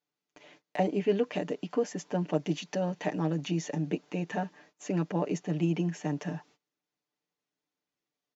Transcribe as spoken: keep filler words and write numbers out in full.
And if you look at the ecosystem for digital technologies and big data, Singapore is the leading centre.